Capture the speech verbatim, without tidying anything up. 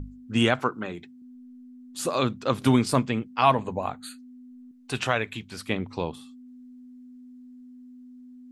the effort made of, of doing something out of the box to try to keep this game close.